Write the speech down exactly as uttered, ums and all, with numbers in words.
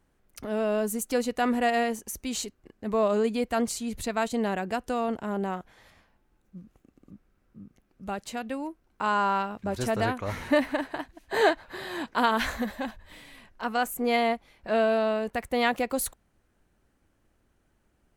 zjistil, že tam hraje spíš, nebo lidi tančí převážně na ragaton a na bačadu a bačada. a, a vlastně uh, tak ten nějak jako